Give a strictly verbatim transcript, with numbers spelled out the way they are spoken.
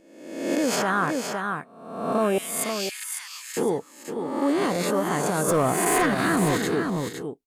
日三二三二，某人某人不不不雅的说法叫做赞阿姆柱。